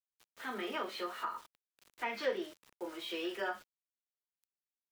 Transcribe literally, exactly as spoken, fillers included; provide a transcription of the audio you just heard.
它没有修好。在这里我们学一个